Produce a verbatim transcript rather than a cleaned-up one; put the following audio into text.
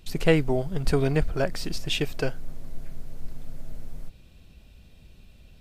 the cable until the nipple exits the shifter.